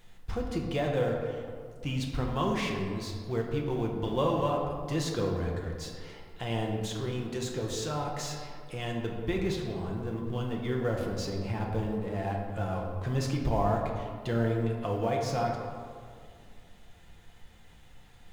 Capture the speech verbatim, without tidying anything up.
put together these promotions where people would blow up disco records and scream disco sucks. And the biggest one, the one that you're referencing, happened at uh, Comiskey Park during a White Sox